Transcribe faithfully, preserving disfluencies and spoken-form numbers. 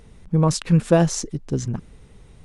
We must confess it does not.